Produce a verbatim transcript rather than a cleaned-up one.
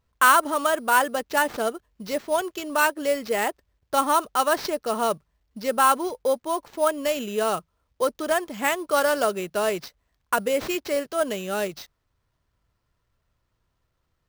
आब हमर बाल बच्चासब जे फोन किनबाक लेल जायत तँ हम अवश्य कहब जे बाबू ओप्पोक फोन नहि लिअ, ओ तुरन्त हैंग करय लगैत अछि आ बेसी चलितो नहि अछि।